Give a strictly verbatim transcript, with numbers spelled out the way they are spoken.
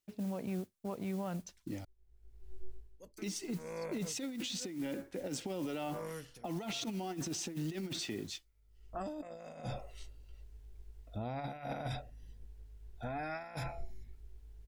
and what you what you want. Yeah. It's, it's, it's so interesting that as well that our, our rational minds are so limited. Uh, uh, uh,